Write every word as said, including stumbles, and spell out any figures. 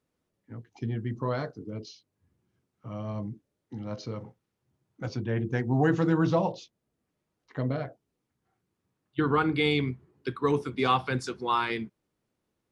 you know, continue to be proactive. That's, um, you know, that's a, that's a day to day. We'll wait for the results to come back. Your run game, the growth of the offensive line,